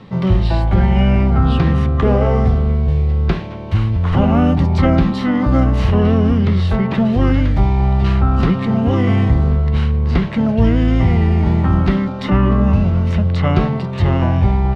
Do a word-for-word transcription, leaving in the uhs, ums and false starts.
These things we've got, find a time to them first. We can wait, we can wait, we can wait. They turn from time to time.